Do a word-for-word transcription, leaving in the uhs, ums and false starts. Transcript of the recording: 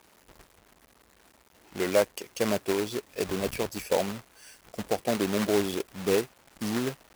Le lac Kamatose est de nature difforme, comportant de nombreuses baies, îles